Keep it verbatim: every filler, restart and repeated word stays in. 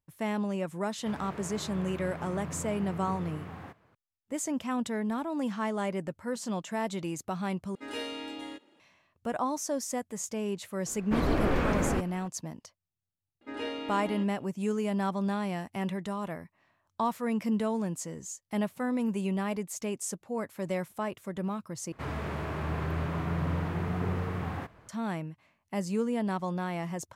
family of Russian opposition leader Alexei Navalny. This encounter not only highlighted the personal tragedies behind police, but also set the stage for a significant policy announcement. Biden met with Yulia Navalnaya and her daughter, offering condolences and affirming the United States' support for their fight for democracy. Time, as Yulia Navalnaya has